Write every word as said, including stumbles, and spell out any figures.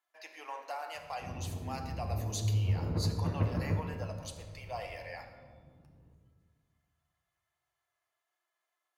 Gli più lontani appaiono sfumati dalla foschia, secondo le regole della prospettiva aerea.